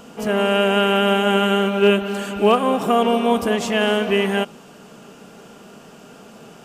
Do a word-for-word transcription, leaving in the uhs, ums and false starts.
وأخر متشابهات